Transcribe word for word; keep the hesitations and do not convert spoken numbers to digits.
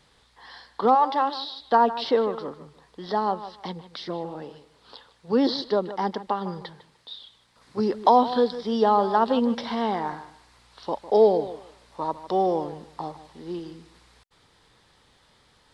Grant us, thy children, love and joy, wisdom and abundance. We offer thee our loving care for all who are born of thee.